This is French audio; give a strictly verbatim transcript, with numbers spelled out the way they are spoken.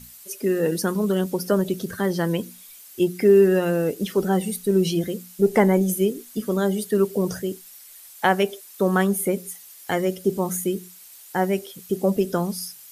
que le syndrome de l'imposteur ne te quittera jamais et que euh, il faudra juste le gérer, le canaliser, il faudra juste le contrer avec ton mindset, avec tes pensées, avec tes compétences,